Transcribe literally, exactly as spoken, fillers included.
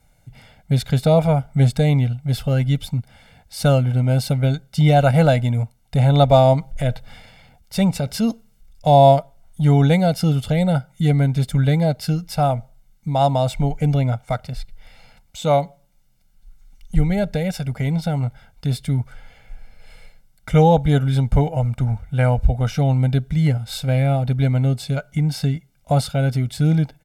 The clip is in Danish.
Hvis Christoffer, hvis Daniel, hvis Frederik Ibsen sad og lyttede med, så vel, de er der heller ikke endnu. Det handler bare om, at ting tager tid, og jo længere tid du træner, jamen desto længere tid tager meget, meget små ændringer faktisk. Så jo mere data du kan indsamle, desto klogere bliver du ligesom på, om du laver progression, men det bliver sværere, og det bliver man nødt til at indse også relativt tidligt,